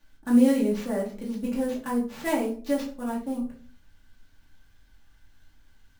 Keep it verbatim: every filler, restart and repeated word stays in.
Amelia says it is because I say just what I think.